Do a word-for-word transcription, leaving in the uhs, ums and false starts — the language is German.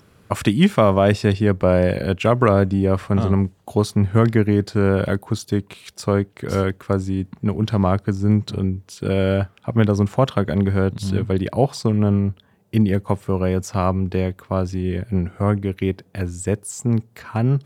Auf der I F A war ich ja hier bei äh, Jabra, die ja von ah. so einem großen Hörgeräte-Akustikzeug äh, quasi eine Untermarke sind und äh, habe mir da so einen Vortrag angehört, mhm. äh, weil die auch so einen In-Ear-Kopfhörer jetzt haben, der quasi ein Hörgerät ersetzen kann.